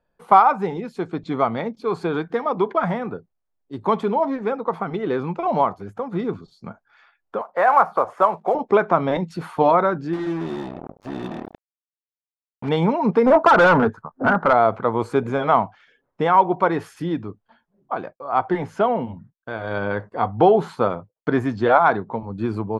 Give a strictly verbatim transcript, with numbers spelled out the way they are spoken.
fazem isso efetivamente, ou seja, tem uma dupla renda e continuam vivendo com a família, eles não estão mortos, eles estão vivos, né? Então, é uma situação completamente fora de... de... Nenhum, não tem nenhum parâmetro, né, para você dizer, não, tem algo parecido. Olha, a pensão, é, a bolsa presidiário, como diz o Bolsonaro,